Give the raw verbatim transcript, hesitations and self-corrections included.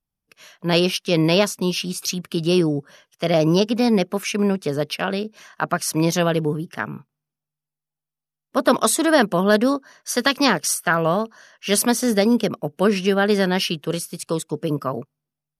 na ještě nejasnější střípky dějů, které někde nepovšimnutě začaly a pak směřovaly bůhví kam. Po tom osudovém pohledu se tak nějak stalo, že jsme se s Daníkem opožďovali za naší turistickou skupinkou.